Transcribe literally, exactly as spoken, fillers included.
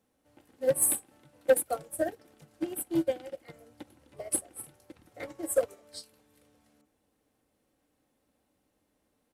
this, this concert. Please be there and bless us. Thank you so much.